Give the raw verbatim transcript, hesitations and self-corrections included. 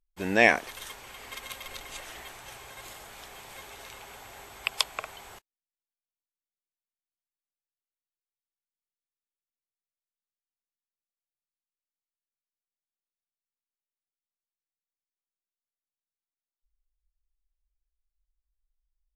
than that.